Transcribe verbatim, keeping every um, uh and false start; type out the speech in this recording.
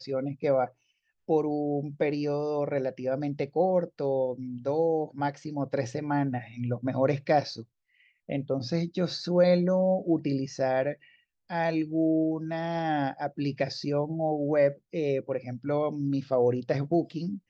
que va por un periodo relativamente corto, dos, máximo tres semanas en los mejores casos. Entonces yo suelo utilizar alguna aplicación o web, eh, por ejemplo, mi favorita es Booking,